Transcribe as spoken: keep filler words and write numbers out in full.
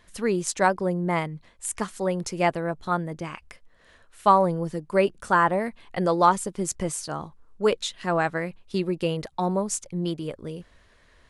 Three struggling men, scuffling together upon the deck, falling with a great clatter and the loss of his pistol, which, however, he regained almost immediately.